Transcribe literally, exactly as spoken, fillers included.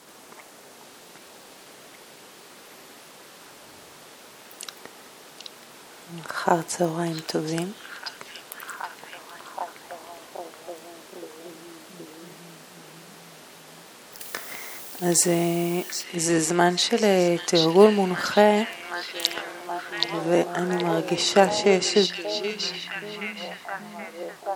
אחר צהריים טובים. אז זה זמן של תרגול מונחה, ואני מרגישה שיש